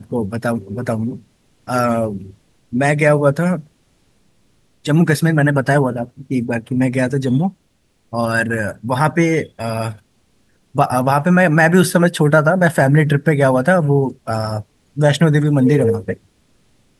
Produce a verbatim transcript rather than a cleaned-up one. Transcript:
को बताऊं बताऊं आ, मैं गया हुआ था जम्मू कश्मीर। मैंने बताया हुआ था आपको कि एक बार कि मैं गया था जम्मू। और वहाँ पे आ, वहाँ पे मैं मैं भी उस समय छोटा था। मैं फैमिली ट्रिप पे गया हुआ था। वो आ, वैष्णो देवी मंदिर है वहाँ पे।